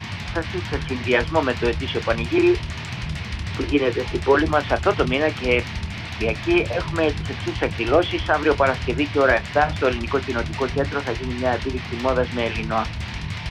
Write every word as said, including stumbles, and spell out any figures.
θα σε συνδυασμό με το ετήσιο πανηγύρι που γίνεται στην πόλη μας αυτό το μήνα και Κυριακή έχουμε τις εξής εκδηλώσεις. Αύριο Παρασκευή και ώρα επτά στο Ελληνικό Κοινοτικό Κέντρο θα γίνει μια επίδειξη μόδας με Ελληνό